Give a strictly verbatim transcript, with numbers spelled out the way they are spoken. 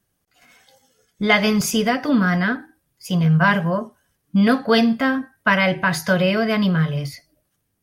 La densidad humana, sin embargo, no cuenta para el pastoreo de animales.